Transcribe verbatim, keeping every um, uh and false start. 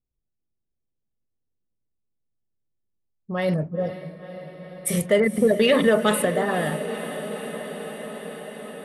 Bueno, pero si están entre amigos no pasa nada.